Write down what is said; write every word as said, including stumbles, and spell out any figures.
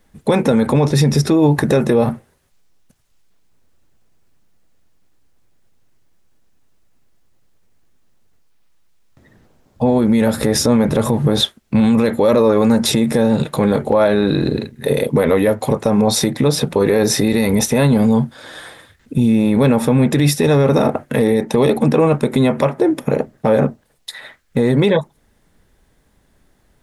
Cuéntame, ¿cómo te sientes tú? ¿Qué tal te va? Uy, mira, que esto me trajo pues un recuerdo de una chica con la cual, eh, bueno, ya cortamos ciclos, se podría decir, en este año, ¿no? Y bueno, fue muy triste, la verdad. Eh, te voy a contar una pequeña parte para, a ver. Eh, mira,